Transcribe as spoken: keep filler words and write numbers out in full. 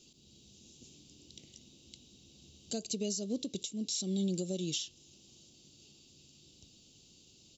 Как тебя зовут и почему ты со мной не говоришь?